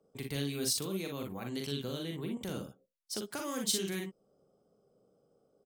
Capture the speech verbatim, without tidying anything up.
to tell you a story about one little girl in winter. So come on, children.